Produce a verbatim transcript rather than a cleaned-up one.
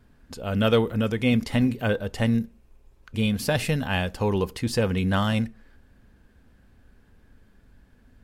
Another another game, ten uh, a ten game session, a total of two seventy-nine.